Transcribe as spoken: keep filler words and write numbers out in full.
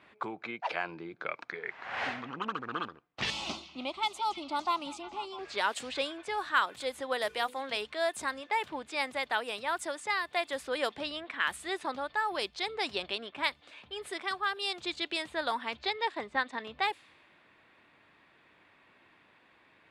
Cookie Candy Cupcake。你没看错，平常大明星配音只要出声音就好。这次为了飙风雷哥，强尼戴普竟然在导演要求下，带着所有配音卡司从头到尾真的演给你看。因此看画面，这只变色龙还真的很像强尼戴普。